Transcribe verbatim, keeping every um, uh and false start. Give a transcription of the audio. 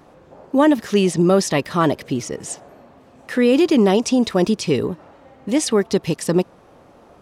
one of Klee's most iconic pieces. Created in nineteen twenty-two, this work depicts a